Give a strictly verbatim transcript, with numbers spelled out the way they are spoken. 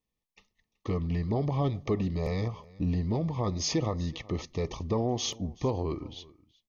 Comme les membranes polymères, les membranes céramiques peuvent être denses ou poreuses.